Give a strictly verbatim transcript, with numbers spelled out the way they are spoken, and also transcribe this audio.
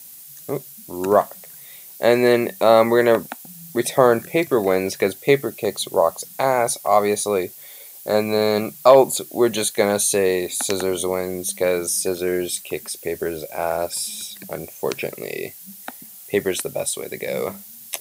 Oh, rock. And then um, we're going to return paper wins because paper kicks rock's ass, obviously. And then else we're just going to say scissors wins because scissors kicks paper's ass, unfortunately. Paper's the best way to go.